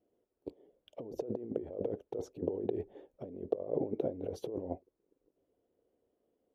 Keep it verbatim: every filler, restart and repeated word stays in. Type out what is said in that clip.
Außerdem beherbergt das Gebäude eine Bar und ein Restaurant.